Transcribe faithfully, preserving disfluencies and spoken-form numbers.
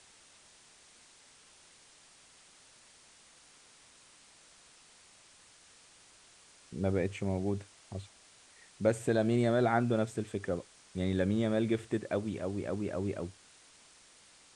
ما بقتش موجودة. حصل. بس لامين يامال عنده نفس الفكرة بقى، يعني لامين يامال جفتد قوي قوي قوي قوي قوي.